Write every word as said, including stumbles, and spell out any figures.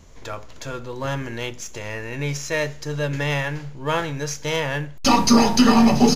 Up to the lemonade stand, and he said to the man running the stand, "Doctor, I'll dig on the pussy."